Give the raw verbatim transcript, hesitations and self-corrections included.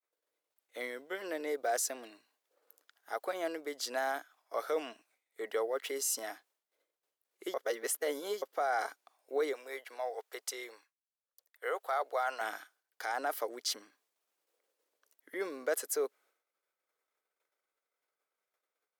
Ewimber nnɔn ebiasa mu no, akwannya no begyina ɔha mu aduɔwɔtwe asia. Eyi papa a wɔyɛ mu adwuma wɔ petee mu. Ɛrekɔ aboa ano a kaa na fa wo kyim. Wim bɛtetew